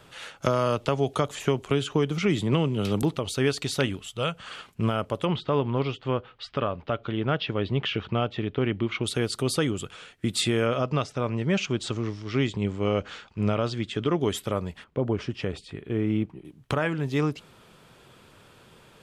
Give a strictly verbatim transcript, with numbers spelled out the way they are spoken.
того, как все происходит в жизни. Ну, был там Советский Союз, да? Потом стало множество стран, так или иначе возникших на территории бывшего Советского Союза. Ведь одна страна не вмешивается в жизнь, в развитие другой страны, по большей части, и правильно делает.